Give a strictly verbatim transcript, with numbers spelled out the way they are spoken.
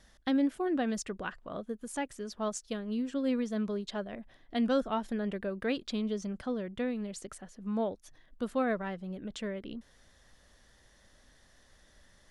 I'm informed by Mister Blackwell that the sexes, whilst young, usually resemble each other, and both often undergo great changes in color during their successive molts, before arriving at maturity.